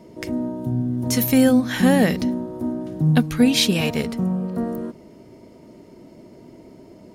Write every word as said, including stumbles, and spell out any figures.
To feel heard, appreciated.